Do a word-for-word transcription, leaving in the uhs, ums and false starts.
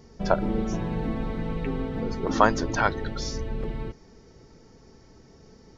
Let's go find some tactics.